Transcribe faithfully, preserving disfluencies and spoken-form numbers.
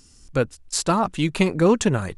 But stop, you can't go tonight.